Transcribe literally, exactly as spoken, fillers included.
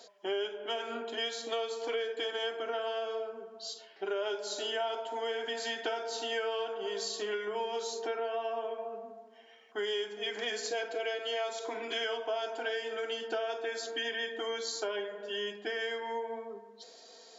et mentis nostre tenebras, gratia Tue visitationis illustra, qui vivis et regnias cum Deo Patre in unitate Spiritus Sancti Deus,